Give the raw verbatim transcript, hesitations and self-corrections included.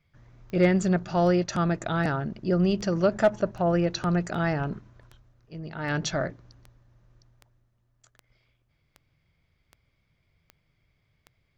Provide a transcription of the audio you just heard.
It ends in a polyatomic ion. You'll need to look up the polyatomic ion in the ion chart.